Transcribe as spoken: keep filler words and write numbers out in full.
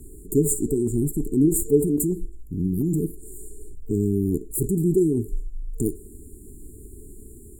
gæst i dagens afsnit. Anis, velkommen til. Mm-hmm. Øh, for du lytter jo,